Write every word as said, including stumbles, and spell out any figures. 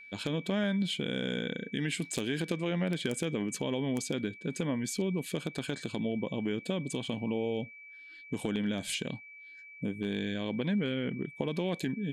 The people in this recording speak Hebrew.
לכן הוא טוען שאם מישהו צריך את הדברים האלה, שיעשה את זה בצורה לא ממוסדת. עצם המיסוד הופך את החטא לחמור הרבה יותר, בצורה שאנחנו לא יכולים לאפשר. והרבנים בכל הדורות